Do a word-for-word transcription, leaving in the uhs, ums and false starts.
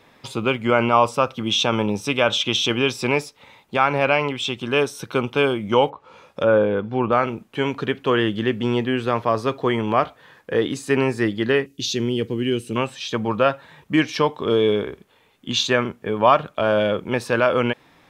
borsadır, güvenli al-sat gibi işlemlerinizi gerçekleştirebilirsiniz. Yani herhangi bir şekilde sıkıntı yok. Ee, buradan tüm kripto ile ilgili bin yedi yüzden fazla coin var. Ee, istediğinizle ilgili işlemi yapabiliyorsunuz. İşte burada birçok e, işlem var. Ee, mesela örnek